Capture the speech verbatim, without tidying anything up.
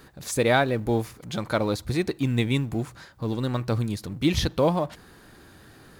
в серіалі був Джанкарло Еспозіто, і не він був головним антагоністом. Більше того,